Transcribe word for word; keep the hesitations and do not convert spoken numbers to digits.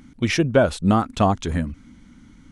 We should best not talk to him.